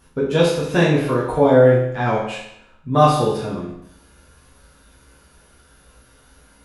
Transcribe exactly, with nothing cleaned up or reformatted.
but just the thing for acquiring, ouch, muscle tone.